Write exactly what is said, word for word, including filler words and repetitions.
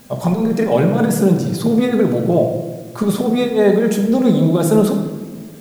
관광객들이 얼마를 쓰는지 소비액을 보고 그 소비액을 중도로 인구가 쓰는 소,